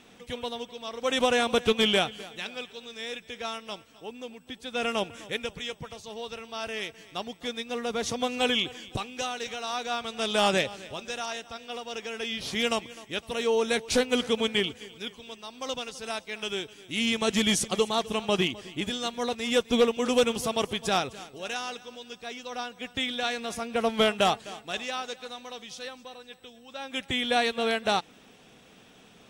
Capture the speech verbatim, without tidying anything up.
നമുക്ക് മറുപടി പറയാൻ പറ്റുന്നില്ല. ഞങ്ങൾക്കൊന്ന് നേരിട്ട് കാണണം, ഒന്ന് മുട്ടിച്ചു തരണം. എന്റെ പ്രിയപ്പെട്ട സഹോദരന്മാരെ, നമുക്ക് നിങ്ങളുടെ വിഷമങ്ങളിൽ പങ്കാളികളാകാമെന്നല്ലാതെ വന്ദരായ തങ്ങളവരുടെ ഈ ക്ഷീണം എത്രയോ ലക്ഷങ്ങൾക്ക് മുന്നിൽ നിൽക്കുമ്പോൾ നമ്മൾ മനസ്സിലാക്കേണ്ടത് ഈ മജ്ലിസ് അത് മാത്രം മതി. ഇതിൽ നമ്മളുടെ നിയ്യത്തുകൾ മുഴുവനും സമർപ്പിച്ചാൽ ഒരാൾക്കും ഒന്ന് കൈ തൊടാൻ കിട്ടിയില്ല എന്ന സങ്കടം വേണ്ട, മര്യാദക്ക് നമ്മുടെ വിഷയം പറഞ്ഞിട്ട് ഊതാൻ കിട്ടിയില്ല എന്ന് വേണ്ട.